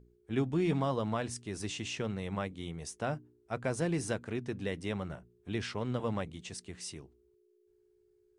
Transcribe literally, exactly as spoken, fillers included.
Любые мало-мальски защищенные магией места оказались закрыты для демона, лишенного магических сил.